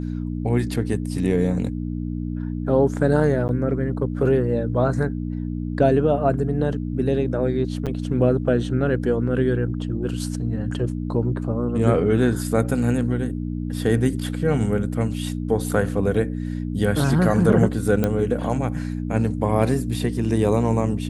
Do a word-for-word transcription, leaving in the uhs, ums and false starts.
O çok etkiliyor yani. Ya o fena ya. Onlar beni koparıyor ya. Bazen galiba adminler bilerek dalga geçmek için bazı paylaşımlar yapıyor. Onları görüyorum. Çıldırırsın yani. Çok komik falan Ya oluyor. öyle zaten hani böyle şeyde çıkıyor mu böyle tam shitpost sayfaları yaşlı kandırmak üzerine böyle ama hani bariz bir şekilde yalan olan bir